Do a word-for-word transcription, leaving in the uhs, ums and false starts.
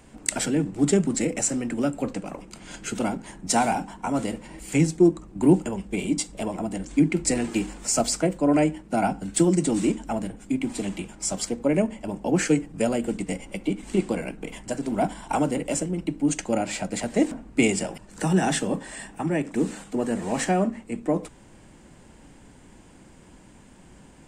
আসলে বুঝে বুঝে অ্যাসাইনমেন্টগুলো করতে পারো। সুতরাং যারা আমাদের ফেসবুক গ্রুপ এবং পেজ এবং আমাদের ইউটিউব চ্যানেলটি সাবস্ক্রাইব করো নাই তারা জলদি জলদি আমাদের ইউটিউব চ্যানেলটি সাবস্ক্রাইব করে নাও এবং অবশ্যই বেল আইকনটিতে একটি ক্লিক করে রাখবে যাতে তোমরা আমাদের অ্যাসাইনমেন্টটি পোস্ট করার সাথে সাথে পেয়ে যাও। তাহলে আসো আমরা একটু তোমাদের রসায়ন এই প্রথম